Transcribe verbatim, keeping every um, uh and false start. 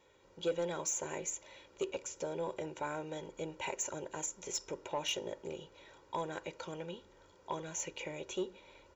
Given our size, the external environment impacts on us disproportionately, on our economy, on our security,